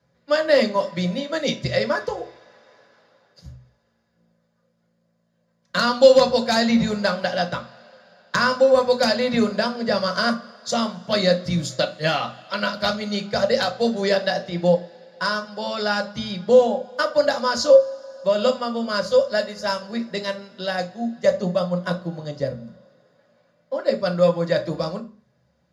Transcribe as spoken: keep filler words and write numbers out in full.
Menengok bini menitik air mata. Ambo berapa kali diundang tak datang. Ambo berapa kali diundang jamaah sampai hati ustaz. Ya, anak kami nikah dek apa buyan tak tiba. Ambo lah tiba. Apa tak masuk? Belum mampu masuk lah disambut dengan lagu Jatuh Bangun Aku Mengejarmu. Oh, dari pandu ambo jatuh bangun.